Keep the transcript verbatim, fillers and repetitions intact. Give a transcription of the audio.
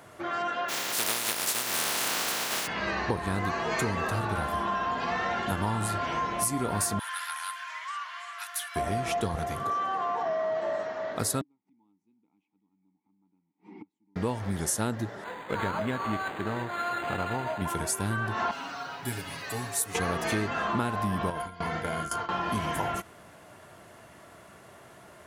باید جلوتر برویم. نماز زیر آسمان عطر بهشت دارد انگار. اصلا راه میرسد و جمعیت یکتدا صلوات میفرستند، دل من قرص میشود که مردی باقی مانده از این قافله.